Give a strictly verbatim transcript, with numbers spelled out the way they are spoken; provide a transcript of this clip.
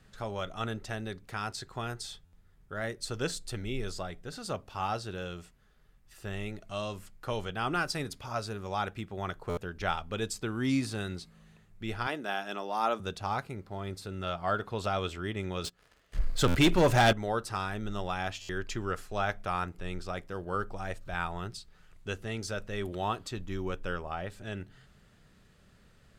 it's called what, unintended consequence, right? So this to me is like, this is a positive thing of COVID. Now, I'm not saying it's positive. A lot of people want to quit their job, but it's the reasons behind that. And a lot of the talking points in the articles I was reading was, so people have had more time in the last year to reflect on things like their work-life balance, the things that they want to do with their life. And